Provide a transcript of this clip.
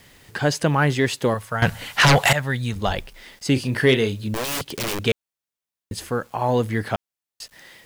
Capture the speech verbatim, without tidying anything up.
Customize your storefront however you like, so you can create a unique and engaging experience for all of your customers.